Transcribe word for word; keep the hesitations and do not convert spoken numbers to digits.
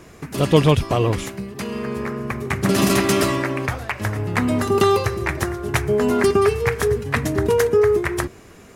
de tots els palos.